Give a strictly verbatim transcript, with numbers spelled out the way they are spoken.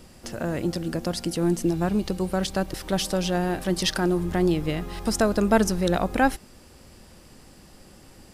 interligatorskie działające na Warmii to był warsztat w klasztorze franciszkanów w Braniewie. Powstało tam bardzo wiele opraw.